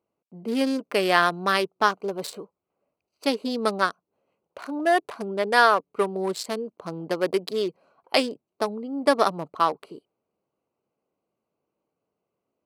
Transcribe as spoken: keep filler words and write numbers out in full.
ꯗꯤꯜ ꯀꯌꯥ ꯃꯥꯏ ꯄꯥꯛꯂꯕꯁꯨ ꯆꯍꯤ ꯃꯉꯥ ꯊꯪꯅ ꯊꯪꯅꯅ ꯄ꯭ꯔꯣꯃꯣꯁꯟ ꯐꯪꯗꯕꯗꯒꯤ ꯑꯩ ꯇꯧꯅꯤꯡꯗꯕ ꯑꯃ ꯐꯥꯎꯈꯤ꯫